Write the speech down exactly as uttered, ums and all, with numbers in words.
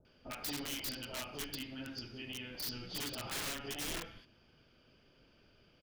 uh, two weeks and about fifteen minutes of video. So it's just a highlight video.